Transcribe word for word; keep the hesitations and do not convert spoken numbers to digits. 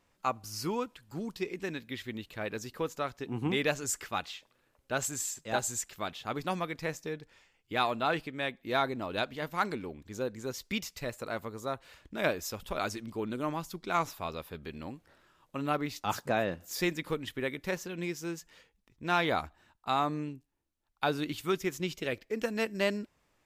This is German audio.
absurd gute Internetgeschwindigkeit, dass ich kurz dachte, mhm. nee, das ist Quatsch. Das ist, ja. das ist Quatsch. Habe ich nochmal getestet. Ja, und da habe ich gemerkt, ja genau, der hat mich einfach angelogen. Dieser, dieser Speed-Test hat einfach gesagt, naja, ist doch toll. Also im Grunde genommen hast du Glasfaserverbindung. Und dann habe ich Ach, geil. zehn Sekunden später getestet und hieß es, naja, ähm, also ich würde es jetzt nicht direkt Internet nennen,